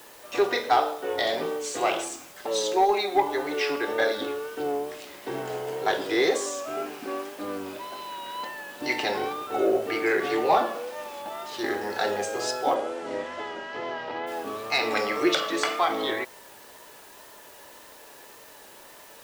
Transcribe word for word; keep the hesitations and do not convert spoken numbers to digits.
Tilt it up and slice. Slowly work your way through the belly. Like this. You can go bigger if you want. Here I missed the spot. And when you reach this part here,